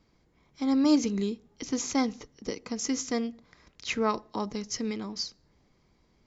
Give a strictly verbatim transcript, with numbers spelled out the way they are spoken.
And amazingly, it's a scent that's consistent throughout all their terminals.